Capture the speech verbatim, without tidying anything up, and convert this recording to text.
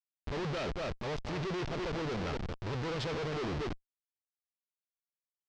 খবরদার আমার স্ত্রীকে নিয়ে ঠাট্টা করবেন না, ভদ্র ভাষায় কথা বলুন।